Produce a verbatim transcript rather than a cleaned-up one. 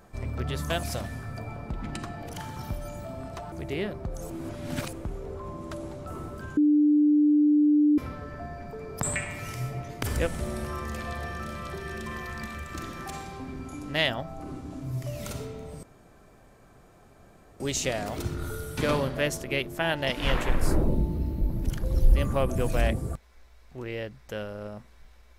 I think we just found some. We did. Yep. Now, we shall go investigate, find that entrance, then probably go back with the